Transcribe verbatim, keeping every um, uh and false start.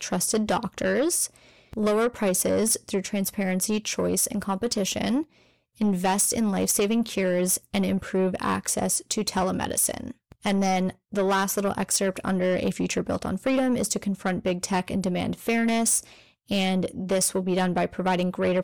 trusted doctors, lower prices through transparency, choice, and competition, invest in life-saving cures, and improve access to telemedicine. And then the last little excerpt under A Future Built on Freedom is to confront big tech and demand fairness. And this will be done by providing greater